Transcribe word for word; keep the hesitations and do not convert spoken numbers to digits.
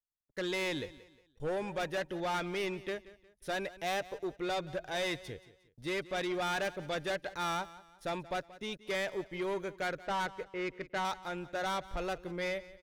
के लेल होम बजट वा मिंट सन ऐप उपलब्ध अछि जे परिवारक बजट आ संपत्तिकेँ उपयोगकर्ताक एकटा अंतराफलकमे